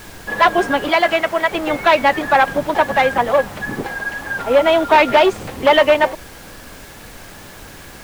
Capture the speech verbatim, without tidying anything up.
Tapos mag-ilalagay na po natin yung card natin para pupunta po tayo sa loob. Ayan na yung card guys, ilalagay na po.